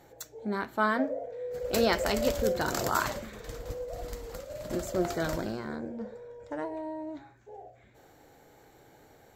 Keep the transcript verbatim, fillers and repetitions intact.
Isn't that fun? And yes, I get pooped on a lot. This one's gonna land. Ta-da!